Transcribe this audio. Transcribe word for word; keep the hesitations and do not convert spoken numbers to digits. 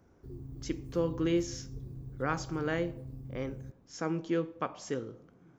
Chipotles Ras Malai and Samgyeopsal